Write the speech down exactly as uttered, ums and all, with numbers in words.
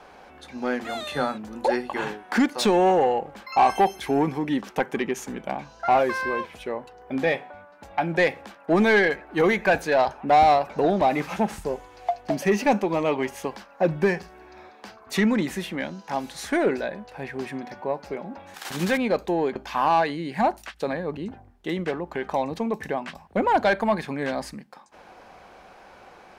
정말 명쾌한 문제 해결. 그쵸. 아, 꼭 좋은 후기 부탁드리겠습니다. 아, 수고하십시오. 안돼 안돼 오늘 여기까지야. 나 너무 많이 받았어. 지금 세 시간 동안 하고 있어. 안돼. 질문이 있으시면 다음 주 수요일날 다시 오시면 될 것 같고요. 문쟁이가 또 다 이 해놨잖아요. 여기 게임별로 글카 어느 정도 필요한가 얼마나 깔끔하게 정리를 해놨습니까?